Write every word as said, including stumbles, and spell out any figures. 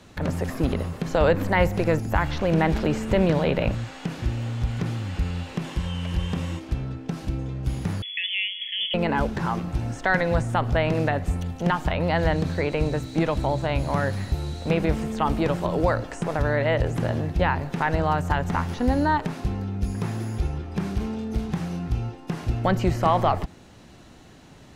to succeed. So it's nice because it's actually mentally stimulating. An outcome, starting with something that's nothing and then creating this beautiful thing, or maybe if it's not beautiful, it works, whatever it is, then yeah, finding a lot of satisfaction in that. Once you solve that